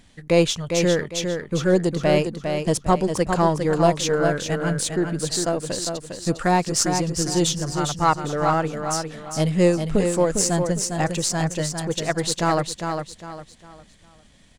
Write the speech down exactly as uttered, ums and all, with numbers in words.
Congregational Church, who heard the debate, has publicly called your lecturer an unscrupulous sophist, who practices imposition upon a popular audience, and who put forth sentence after sentence which every scholar